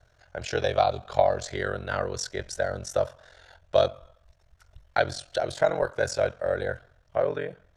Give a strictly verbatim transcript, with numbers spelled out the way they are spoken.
I'm sure they've added cars here and narrow escapes there and stuff. But I was I was trying to work this out earlier. How old are you?